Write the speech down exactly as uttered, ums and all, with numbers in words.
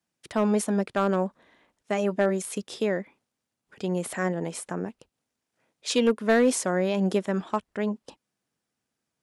told Mister McDonald that you're very sick here, putting his hand on his stomach. She looked very sorry and gave him hot drink.